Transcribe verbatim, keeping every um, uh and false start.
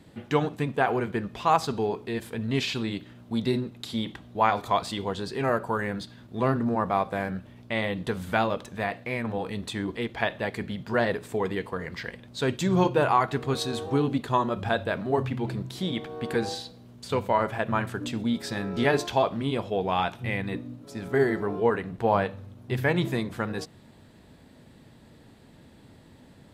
don't think that would have been possible if initially we didn't keep wild-caught seahorses in our aquariums, learned more about them, and developed that animal into a pet that could be bred for the aquarium trade. So I do hope that octopuses will become a pet that more people can keep, because so far I've had mine for two weeks and he has taught me a whole lot and it is very rewarding. But if anything from this